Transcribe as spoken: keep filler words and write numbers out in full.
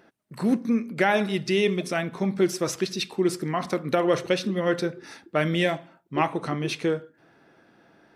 guten, geilen Idee mit seinen Kumpels was richtig Cooles gemacht hat. Und darüber sprechen wir heute bei mir, Marco Kamischke.